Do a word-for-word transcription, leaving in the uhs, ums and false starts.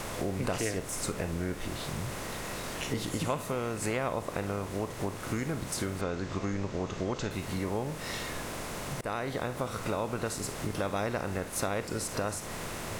um okay. das jetzt zu ermöglichen. Ich, ich hoffe sehr auf eine rot-rot-grüne bzw. grün-rot-rote Regierung, da ich einfach glaube, dass es mittlerweile an der Zeit ist, dass